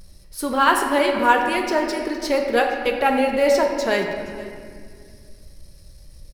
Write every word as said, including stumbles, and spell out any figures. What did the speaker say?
सुभाष घई भारतीय चलचित्र क्षेत्रक एकटा निर्देशक छथि।